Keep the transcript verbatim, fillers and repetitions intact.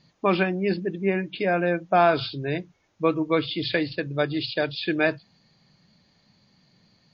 może niezbyt wielki, ale ważny, bo długości sześćset dwadzieścia trzy metry.